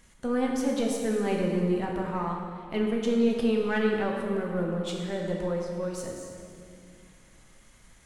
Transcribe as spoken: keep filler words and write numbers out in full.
The lamps had just been lighted in the upper hall, and Virginia came running out from her room when she heard the boys' voices.